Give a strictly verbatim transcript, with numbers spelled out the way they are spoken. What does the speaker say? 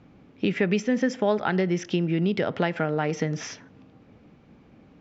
If your businesses fall under this scheme you need to apply for a licence